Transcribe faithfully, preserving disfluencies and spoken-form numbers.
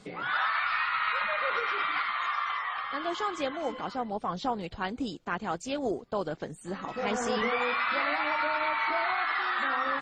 难得上节目，搞笑模仿少女团体大跳街舞，逗得粉丝好开心。